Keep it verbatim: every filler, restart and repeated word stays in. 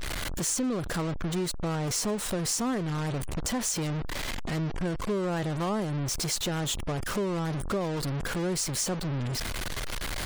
The similar colour produced by sulfocyanide of potassium and perchloride of iron is discharged by chloride of gold and corrosive sublimate.